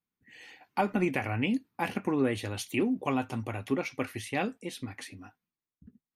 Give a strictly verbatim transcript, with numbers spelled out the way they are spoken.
Al Mediterrani es reprodueix a l'estiu quan la temperatura superficial és màxima.